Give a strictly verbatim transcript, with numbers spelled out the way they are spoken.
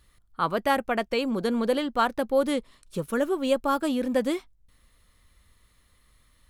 Avatar படத்தை முதன் முதலில் பார்த்தபோது எவ்வளவு வியப்பாக இருந்தது